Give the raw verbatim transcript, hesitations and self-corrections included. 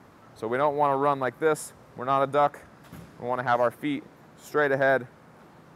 So we don't want to run like this. We're not a duck. We want to have our feet straight ahead,